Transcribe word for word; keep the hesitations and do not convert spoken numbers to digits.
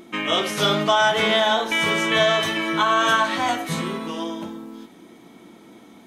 of somebody else's love. I have to go.